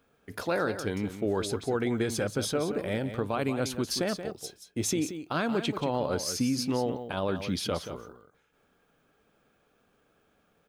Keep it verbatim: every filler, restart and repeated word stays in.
Claritin for supporting this episode and providing us with samples. You see, I'm what you call a seasonal allergy sufferer.